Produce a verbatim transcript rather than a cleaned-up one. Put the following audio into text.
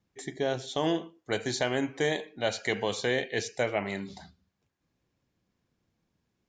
características son precisamente las que posee esta herramienta.